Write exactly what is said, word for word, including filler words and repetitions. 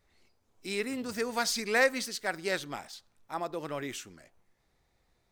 Η ειρήνη του Θεού βασιλεύει στις καρδιές μας, άμα το γνωρίσουμε.